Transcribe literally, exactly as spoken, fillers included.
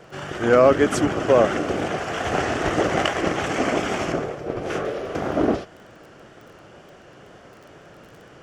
Ja, geht super.